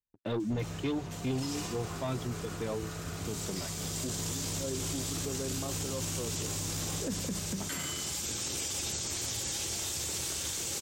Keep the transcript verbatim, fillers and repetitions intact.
naquele filme ele faz um papel do tamanho. O, o verdadeiro Master of Puppets.